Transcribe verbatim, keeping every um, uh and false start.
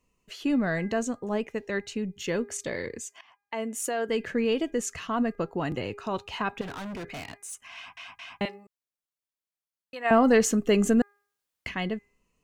humor and doesn't like that they're two jokesters. And so they created this comic book one day called Captain Underpants. And, you know, there's some things in the kind of